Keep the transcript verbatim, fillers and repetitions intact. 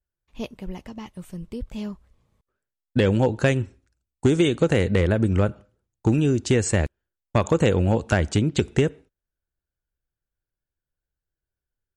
Hẹn gặp lại các bạn ở phần tiếp theo. Để ủng hộ kênh, quý vị có thể để lại bình luận cũng như chia sẻ, hoặc có thể ủng hộ tài chính trực tiếp